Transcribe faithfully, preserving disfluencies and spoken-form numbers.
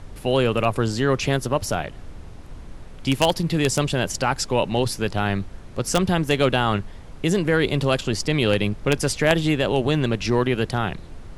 portfolio that offers zero chance of upside. Defaulting to the assumption that stocks go up most of the time, but sometimes they go down, isn't very intellectually stimulating, but it's a strategy that will win the majority of the time.